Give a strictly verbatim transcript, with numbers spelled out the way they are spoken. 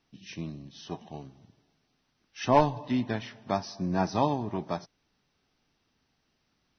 چین سخن. شاه دیدش بس نزار و بس